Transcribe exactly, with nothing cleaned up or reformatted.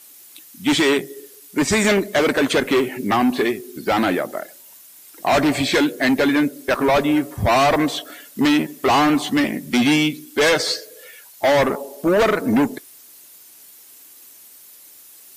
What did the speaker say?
जिसे precision agriculture के नाम से जाना जाता है। आर्टिफिशियल इंटेलिजेंस टेक्नोलॉजी फार्म्स में, प्लांट्स में डिजीज, पेस्ट और पुअर न्यूट्रिशन